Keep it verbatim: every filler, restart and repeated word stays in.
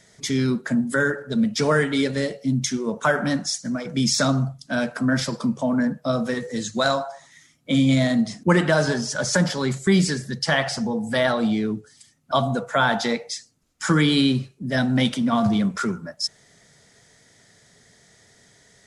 to convert the majority of it into apartments. There might be some uh, commercial component of it as well. And what it does is essentially freezes the taxable value of the project pre them making all the improvements.